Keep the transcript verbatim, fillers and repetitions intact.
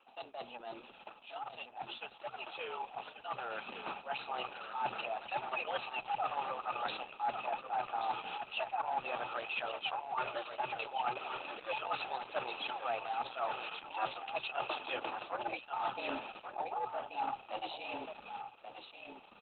And Benjamin Johnson, episode seventy-two, another wrestling podcast. Everybody listening to the Whole Road Wrestling Podcast dot com. Check out all the other great shows from one to seventy-one. Because you're listening to seventy-two right now, so you have some catching up to do. We're going to be talking a little bit about finishing, finishing